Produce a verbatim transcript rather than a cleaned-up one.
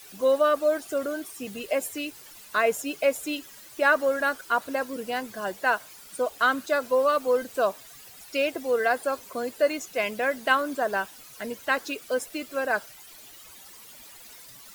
Goa board सोडून CBSE, ICSE त्या बोर्डाक आपल्या भुरग्यांक घालता सो आमच्या गोवा बोर्डचो स्टेट बोर्डाचो खंय तरी स्टँडर्ड डावन जाला आनी ताची अस्तित्व राख